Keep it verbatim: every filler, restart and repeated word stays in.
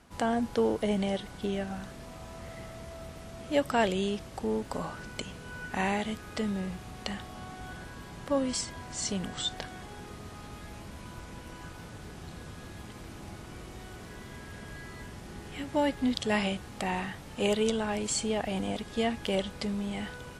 taantuu energiaa, joka liikkuu kohti äärettömyyttä pois sinusta. Ja voit nyt lähettää erilaisia energiakertymiä